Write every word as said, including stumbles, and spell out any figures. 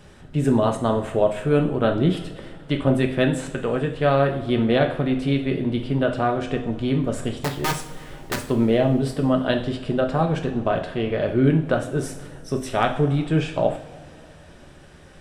diese Maßnahme fortführen oder nicht. Die Konsequenz bedeutet ja, je mehr Qualität wir in die Kindertagesstätten geben, was richtig ist, desto mehr müsste man eigentlich Kindertagesstättenbeiträge erhöhen. Das ist sozialpolitisch auf